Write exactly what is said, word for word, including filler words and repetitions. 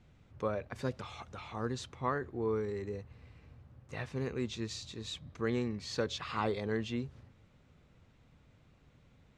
But I feel like the the hardest part would definitely just just bringing such high energy.